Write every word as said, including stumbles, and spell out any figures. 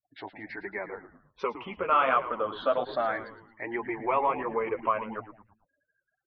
potential future together. So keep an eye out for those subtle signs, and you'll be well on your way to finding your